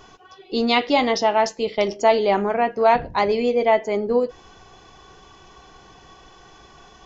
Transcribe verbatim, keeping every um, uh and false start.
Iñaki Anasagasti jeltzaile amorratuak adibideratzen du talde hau.